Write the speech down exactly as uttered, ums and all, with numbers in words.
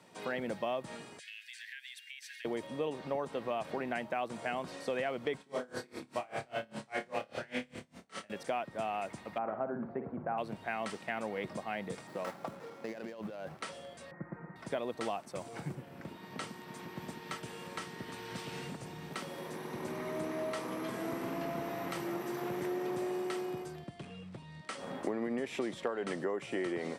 framing above. These are heaviest pieces. They weigh a little north of uh, forty-nine thousand pounds. So they have a big two hundred sixty-five ton hydraulic frame, and it's got uh, about one hundred sixty thousand pounds of counterweight behind it. So they got to be able to, it's got to lift a lot. So. When we initially started negotiating